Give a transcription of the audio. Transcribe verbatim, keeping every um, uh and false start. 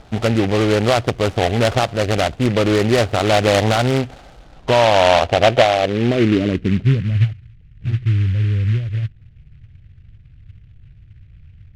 กันอยู่บริเวณราชประสงค์นะครับในขณะที่บริเวณแยกศาลาแดงนั้นก็สถานการณ์ไม่มีอะไรตึงเครียดนะครับนี่คือบริเวณแยก